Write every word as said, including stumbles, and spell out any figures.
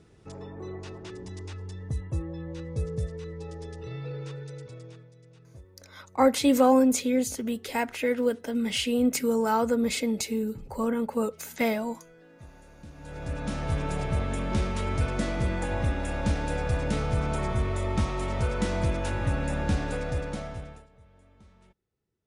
Archie volunteers to be captured with the machine to allow the mission to, quote-unquote, fail.